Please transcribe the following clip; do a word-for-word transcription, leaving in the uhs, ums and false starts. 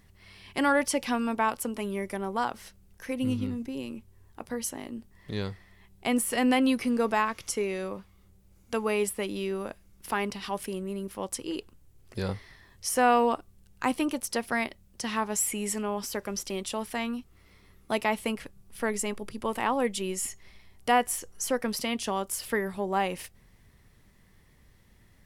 in order to come about something you're going to love, creating mm-hmm. a human being, a person. Yeah. And and then you can go back to the ways that you find healthy and meaningful to eat. Yeah. So I think it's different to have a seasonal circumstantial thing. Like I think, for example, people with allergies, that's circumstantial. It's for your whole life.